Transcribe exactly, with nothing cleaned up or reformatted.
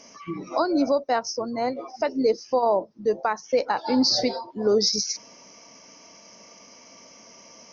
Au niveau personnel, faites l'effort de passer à une suite logicielle.